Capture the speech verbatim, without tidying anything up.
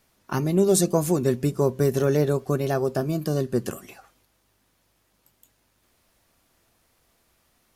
A menudo se confunde el pico petrolero con el agotamiento del petróleo.